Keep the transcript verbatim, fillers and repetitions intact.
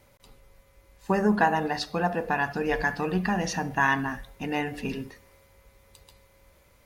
Fue educada en la Escuela Preparatoria Católica de Santa Ana, en Enfield.